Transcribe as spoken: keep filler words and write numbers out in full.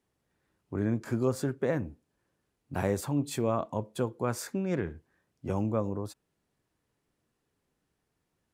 우리는 그것을 뺀 나의 성취와 업적과 승리를 영광으로